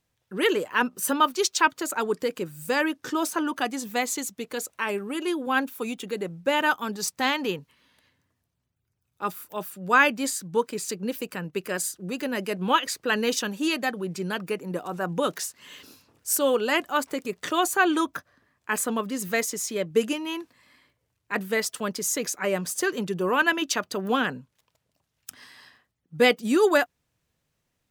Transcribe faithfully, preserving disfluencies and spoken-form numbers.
Really, um, some of these chapters, I will take a very closer look at these verses because I really want for you to get a better understanding of, of why this book is significant, because we're going to get more explanation here that we did not get in the other books. So let us take a closer look at some of these verses here, beginning at verse twenty-six. I am still in Deuteronomy chapter one. But you were